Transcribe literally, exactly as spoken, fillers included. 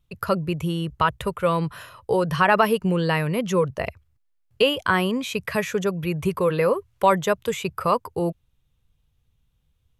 শিক্ষকবিধি, পাঠ্যক্রম ও ধারাবাহিক মূল্যায়নে জোর দেয়। এই আইন শিক্ষার সুযোগ বৃদ্ধি করলেও পর্যাপ্ত শিক্ষক ও